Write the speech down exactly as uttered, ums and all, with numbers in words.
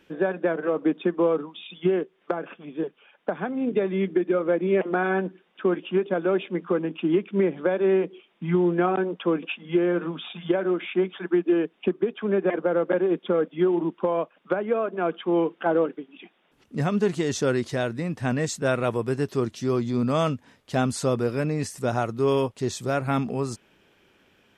نظر در رابطه با روسیه برخیزه. به همین دلیل به داوری من ترکیه تلاش میکنه که یک محور یونان ترکیه روسیه رو شکل بده که بتونه در برابر اتحادیه اروپا و یا ناتو قرار بگیره. همونطور که اشاره کردین تنش در روابط ترکیه و یونان کم سابقه نیست و هر دو کشور هم عضو